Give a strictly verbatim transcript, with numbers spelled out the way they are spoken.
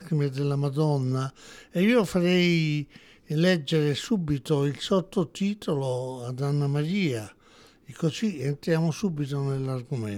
della Madonna, e io farei leggere subito il sottotitolo ad Anna Maria e così entriamo subito nell'argomento.